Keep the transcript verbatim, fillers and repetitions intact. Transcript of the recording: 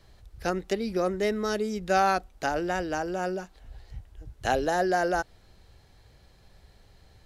Country grande marida, ta la la la la, ta la la la.